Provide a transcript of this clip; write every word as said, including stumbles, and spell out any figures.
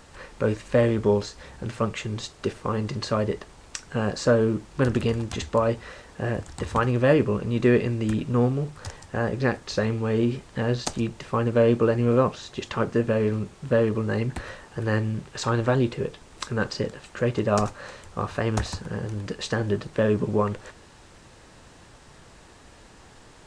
both variables and functions defined inside it. Uh, so I'm going to begin just by uh, defining a variable, and you do it in the normal uh, exact same way as you define a variable anywhere else. Just type the vari variable name and then assign a value to it, and that's it. I've created our, our famous and standard variable one.